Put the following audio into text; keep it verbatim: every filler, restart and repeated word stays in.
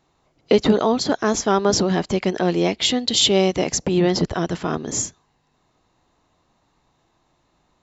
It will also ask farmers who have taken early action to share their experience with other farmers.